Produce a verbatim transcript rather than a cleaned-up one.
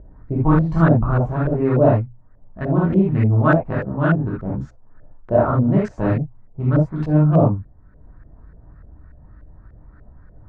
Before his time passed rapidly away, and one evening the White Cat reminded the Prince that on the next day he must return home.